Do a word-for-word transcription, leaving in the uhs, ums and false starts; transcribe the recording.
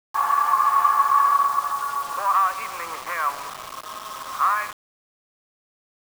For our evening hymn, I